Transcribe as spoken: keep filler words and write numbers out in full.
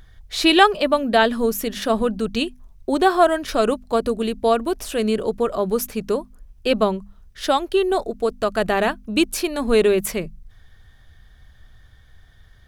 শিলং এবং ডালহৌসির শহর দুটি উদাহরণস্বরূপ কতগুলি পর্বতশ্রেণীর ওপর অবস্থিত এবং সংকীর্ণ উপত্যকা দ্বারা বিচ্ছিন্ন হয়ে রয়েছে।